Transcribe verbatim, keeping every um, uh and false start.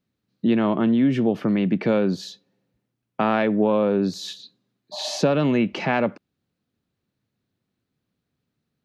you know, unusual for me because I was suddenly catapulted